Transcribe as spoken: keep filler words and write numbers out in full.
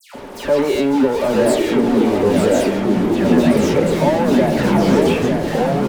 Any angle of that, all of that.